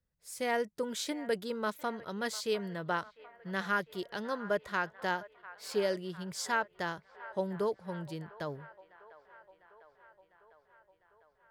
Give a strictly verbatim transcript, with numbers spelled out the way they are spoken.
ꯁꯦꯜ ꯇꯨꯡꯁꯤꯟꯕꯒꯤ ꯃꯐꯝ ꯑꯃ ꯁꯦꯝꯅꯕ ꯅꯍꯥꯛꯀꯤ ꯑꯉꯝꯕ ꯊꯥꯛꯇ ꯁꯦꯜꯒꯤ ꯍꯤꯡꯁꯥꯞꯇ ꯍꯣꯡꯗꯣꯛ ꯍꯣꯡꯖꯤꯟ ꯇꯧ꯫